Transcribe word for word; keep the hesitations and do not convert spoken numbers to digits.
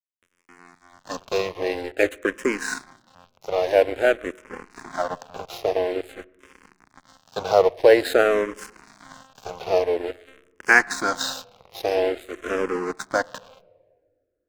of an expertise that I hadn't had before, how to play sound, and how to play sounds, and how to access sounds, and how to expect